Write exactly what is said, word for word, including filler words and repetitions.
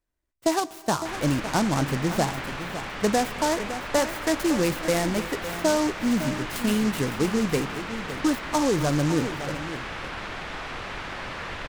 to help stop any unwanted desire. The best part? That stretchy waistband makes it so easy to change your wiggly baby, who is always on the move.